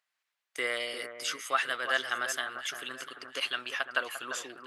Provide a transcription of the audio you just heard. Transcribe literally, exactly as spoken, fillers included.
ت تشوف واحدة بدالها مثلًا، تشوف اللي أنت كنت بتحلم بيه حتى لو فلوسه